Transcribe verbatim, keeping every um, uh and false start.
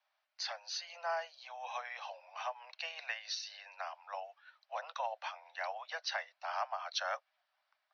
陳師奶要去紅磡基利士南路搵個朋友一齊打麻雀。